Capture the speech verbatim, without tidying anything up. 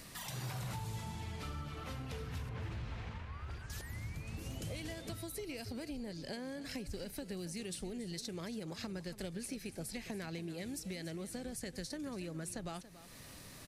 إلى تفاصيل أخبارنا الآن، حيث أفاد وزير الشؤون الاجتماعية محمد الطرابلسي في تصريح إعلامي أمس بأن الوزارة ستجتمع يوم السبت